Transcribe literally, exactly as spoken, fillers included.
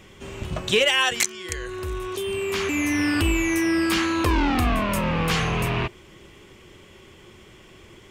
Get out of here!